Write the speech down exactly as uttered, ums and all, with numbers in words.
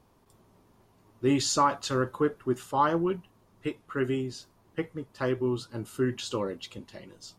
These sites are equipped with firewood, pit privies, picnic tables and food storage containers.